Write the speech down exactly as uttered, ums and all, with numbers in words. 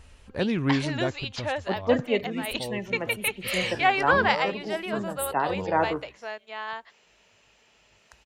Any reason that could justify. Odprtje je turistično-informacijski center na glavnem trgu na Stari gradu.